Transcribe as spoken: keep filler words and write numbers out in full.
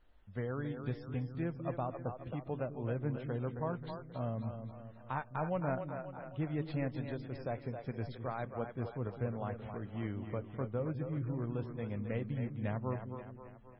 very distinctive about the people that live in trailer parks. Um, I, I want to give you a chance in just a second to describe what this would have been like for you. But for those of you who are listening and maybe you've never